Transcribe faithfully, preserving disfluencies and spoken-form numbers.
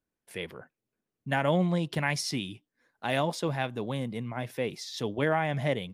favor. Not only can I see, I also have the wind in my face. So where I am heading,